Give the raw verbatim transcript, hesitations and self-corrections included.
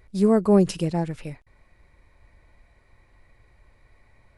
You are going to get out of here.